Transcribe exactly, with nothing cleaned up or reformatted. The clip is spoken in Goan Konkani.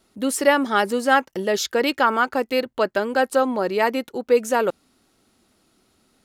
दुसऱ्या म्हाझुजांत लश्करी कामां खातीर पतंगांचो मर्यादीत उपेग जालो.